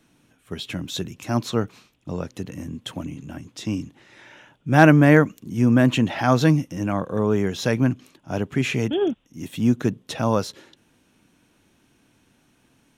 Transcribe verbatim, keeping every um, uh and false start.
first-term city councilor, elected in twenty nineteen. Madam Mayor, you mentioned housing in our earlier segment. I'd appreciate mm. if you could tell us